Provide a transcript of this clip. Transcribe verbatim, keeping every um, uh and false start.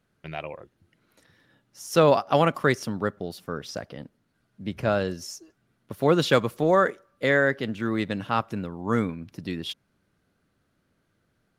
in that org. So I want to create some ripples for a second, because before the show, before Eric and Drew even hopped in the room to do the show,